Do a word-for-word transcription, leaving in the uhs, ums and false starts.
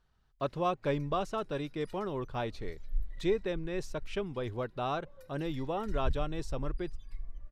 અથવા કૈમ્બાસા તરીકે પણ ઓળખાય છે, જે તેમને સક્ષમ વહીવટદાર અને યુવાન રાજાને સમર્પિત